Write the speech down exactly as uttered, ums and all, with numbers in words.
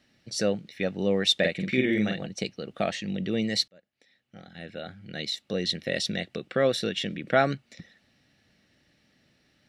So if you have a lower spec computer, you might want to take a little caution when doing this, but uh, I have a nice blazing fast MacBook Pro, so that shouldn't be a problem.